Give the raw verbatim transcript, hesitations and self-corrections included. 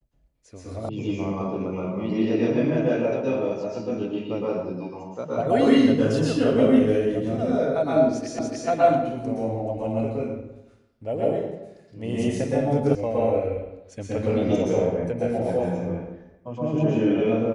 C'est Oui, je me rappelle pas. Mais il y avait même l'acteur euh, principal de Breaking Bad dedans. Bah Ah oui, oui, bah, bien sûr, bah oui, il a, il a fait euh, Hal, Hal, c'est c'est c'est c'est Hal Hal plutôt dans, dans Malcolm. bah Bah oui. oui. Mais Mais c'est c'est tellement tellement pas, euh, pas. c'est un C'est peu un comme un acteur, ouais, tellement tellement fort. fort. Ouais. Franchement, Franchement, j'ai j'ai vraiment